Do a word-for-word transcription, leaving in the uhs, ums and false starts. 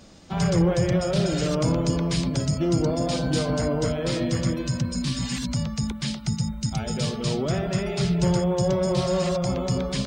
Highway alone and you on your way. I don't know anymore.